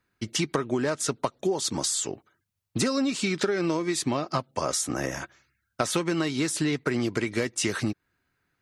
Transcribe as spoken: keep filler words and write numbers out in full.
идти прогуляться по космосу. Дело не хитрое, но весьма опасное, особенно если пренебрегать техникой.